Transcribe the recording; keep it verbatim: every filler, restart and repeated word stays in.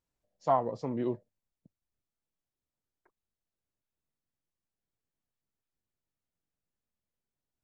صعب اصلا بيقول.